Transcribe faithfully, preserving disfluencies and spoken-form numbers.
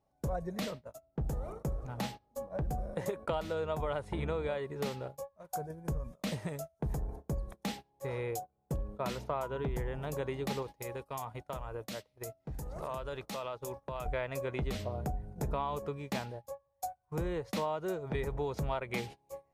ਅੱਜ ਨਹੀਂ ਸੌਂਦਾ ਕੱਲ ਉਹਦੇ ਨਾਲ ਬੜਾ ਸੀਨ ਹੋ ਗਿਆ, ਅੱਜ ਨਹੀਂ ਸੌਂਦਾ, ਕਦੇ ਵੀ ਨਹੀਂ ਸੌਂਦਾ। ਤੇ ਕੱਲ ਉਸਤਾਦ ਹੋਰੀ ਜਿਹੜੇ ਨਾ ਗਲੀ 'ਚ ਖਲੋਤੇ ਤੇ ਕਾਂ ਹੀ ਤਾਰਾਂ 'ਤੇ ਬੈਠੇ ਤੇ ਉਸਤਾਦ ਹੋਰੀ ਕਾਲਾ ਸੂਟ ਪਾ ਕੇ ਆਏ ਨੇ ਗਲੀ 'ਚ ਪਾ ਤੇ ਕਾਂ ਉੱਤੋਂ ਕੀ ਕਹਿੰਦਾ, ਓਏ ਉਸਤਾਦ ਵੇਖ ਬੋਸ ਮਾਰ ਗਏ।